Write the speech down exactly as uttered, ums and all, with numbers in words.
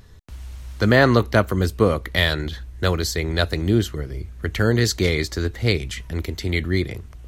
The man looked up from his book and, noticing nothing newsworthy, returned his gaze to the page and continued reading.